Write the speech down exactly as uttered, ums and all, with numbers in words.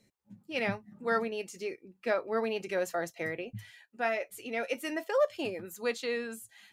you know, where we need to do go, where we need to go as far as parity. But, you know, it's in the Philippines, which is